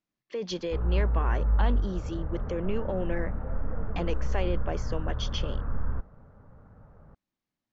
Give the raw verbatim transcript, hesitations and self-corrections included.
fidgeted nearby, uneasy with their new owner and excited by so much change.